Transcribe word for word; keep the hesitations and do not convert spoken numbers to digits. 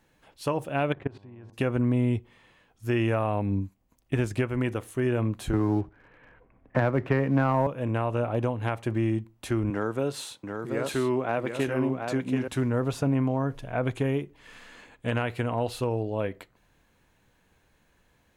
Self-advocacy has given me the, um, it has given me the freedom to advocate now, and now that I don't have to be too nervous, nervous yes. to advocate, yes. any, advocate. Too, too nervous anymore to advocate, and I can also like